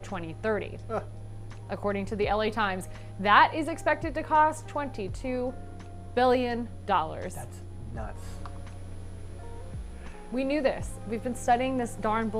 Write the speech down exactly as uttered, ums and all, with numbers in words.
twenty thirty. Uh. According to the L A Times, that is expected to cost twenty-two billion dollars. That's nuts. We knew this. We've been studying this darn bull